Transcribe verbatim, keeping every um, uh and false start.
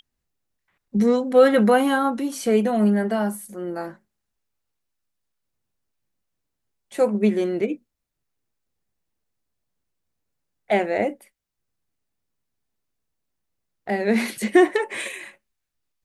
Bu böyle bayağı bir şeyde oynadı aslında. Çok bilindik. Evet. Evet.